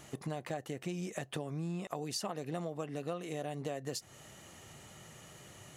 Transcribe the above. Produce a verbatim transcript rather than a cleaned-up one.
وتنا کاتێکەی ئەتۆمی ئەوەی ساڵێک لەمەوبەر لەگەڵ ئێراندا دەست